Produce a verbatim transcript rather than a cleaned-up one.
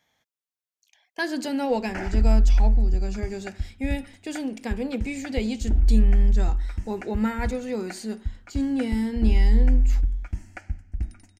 但是真的，我感觉这个炒股这个事儿，就是因为就是你感觉你必须得一直盯着。我我妈就是有一次，今年年初